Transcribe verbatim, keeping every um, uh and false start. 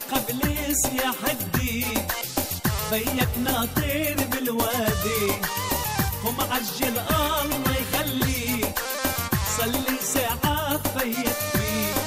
قبليس يا حدي بيك ناطر بالوادي، قم عجل الله يخليك، صلي ساعة فيك فيه